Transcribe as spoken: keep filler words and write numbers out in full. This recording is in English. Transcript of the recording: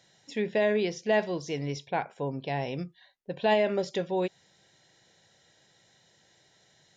Through various levels in this platform game, the player must avoid